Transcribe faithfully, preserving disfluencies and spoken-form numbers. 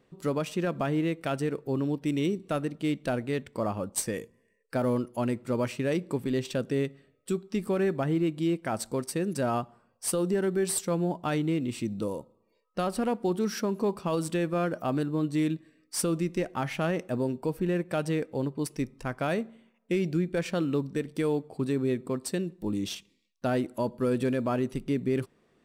প্রবাসীরা বাইরে কাজের অনুমতি নেই তাদেরকেই টার্গেট করা হচ্ছে, কারণ অনেক প্রবাসীরাই কফিলের সাথে চুক্তি করে বাইরে গিয়ে কাজ করছেন, যা সৌদি আরবের শ্রম আইনে নিষিদ্ধ। তাছাড়া প্রচুর সংখ্যক হাউস ড্রাইভার আমেল মঞ্জিল সৌদিতে আসায় এবং কফিলের কাজে অনুপস্থিত থাকায় এই দুই পেশার লোকদেরকেও খুঁজে বের করছেন পুলিশ। তাই অপ্রয়োজনে বাড়ি থেকে বের